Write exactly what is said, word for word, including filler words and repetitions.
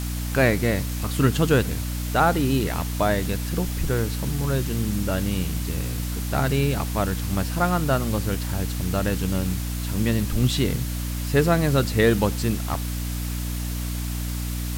아빠에게 박수를 쳐줘야 돼요. 딸이 아빠에게 트로피를 선물해 준다니 이제 그 딸이 아빠를 정말 사랑한다는 것을 잘 전달해주는 장면인 동시에 세상에서 제일 멋진 아빠